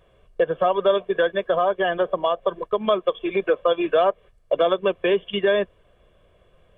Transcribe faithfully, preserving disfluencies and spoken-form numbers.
एहतसाब अदालत के जज ने कहा कि आइंदा समाअत पर मुकम्मल तफसीली दस्तावेजात अदालत में पेश की जाए